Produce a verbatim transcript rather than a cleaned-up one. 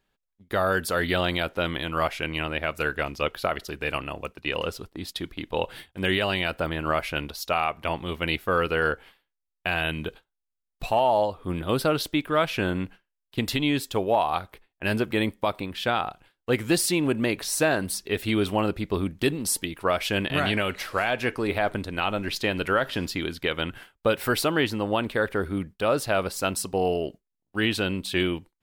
guards are yelling at them in Russian. You know, they have their guns up because obviously they don't know what the deal is with these two people. And they're yelling at them in Russian to stop, don't move any further. And Paul, who knows how to speak Russian, continues to walk and ends up getting fucking shot. Like, this scene would make sense if he was one of the people who didn't speak Russian and, right. you know, tragically happened to not understand the directions he was given. But for some reason, the one character who does have a sensible reason to